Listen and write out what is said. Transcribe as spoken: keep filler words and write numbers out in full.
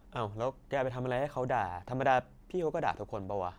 อ้าวแล้วแกไปทำอะไรให้เขาด่าธรรมดาพี่เขาก็ด่าทุกคนปะวะ